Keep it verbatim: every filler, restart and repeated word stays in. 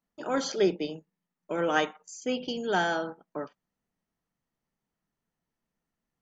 or sleeping, or like seeking love or